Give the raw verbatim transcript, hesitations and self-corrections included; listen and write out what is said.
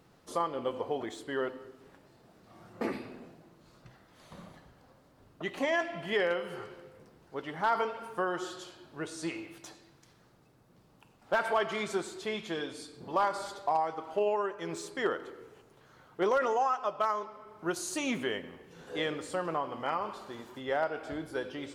Son, and of the Holy Spirit. You can't give what you haven't first received. That's why Jesus teaches, blessed are the poor in spirit. We learn a lot about receiving in the Sermon on the Mount, the Beatitudes that Jesus